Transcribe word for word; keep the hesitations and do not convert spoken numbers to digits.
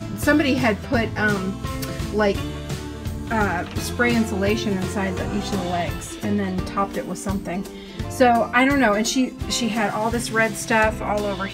somebody had put um, like uh, spray insulation inside the, each of the legs, and then topped it with something. So I don't know. And she she had all this red stuff all over